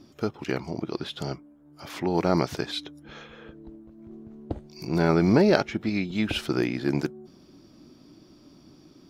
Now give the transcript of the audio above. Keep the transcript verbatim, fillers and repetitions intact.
Purple gem, what have we got this time? A flawed amethyst. Now there may actually be a use for these in the